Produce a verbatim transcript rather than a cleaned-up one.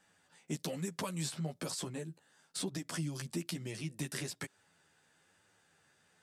et ton épanouissement personnel sont des priorités qui méritent d'être respectées.